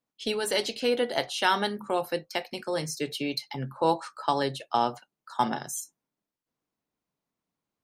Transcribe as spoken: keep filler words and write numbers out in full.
He was educated at Sharman Crawford Technical Institute and Cork College of Commerce.